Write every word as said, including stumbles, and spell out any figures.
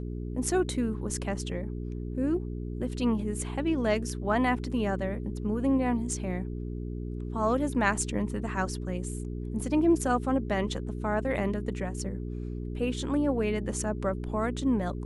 and so too was Kester, who, lifting his heavy legs one after the other and smoothing down his hair, followed his master into the house place, and sitting himself on a bench at the farther end of the dresser, patiently awaited the supper of porridge and milk